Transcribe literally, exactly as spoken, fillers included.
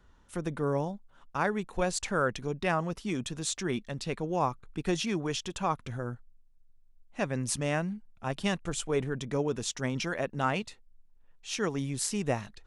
For the girl, I request her to go down with you to the street and take a walk, because you wish to talk to her. Heavens, man, I can't persuade her to go with a stranger at night. Surely you see that.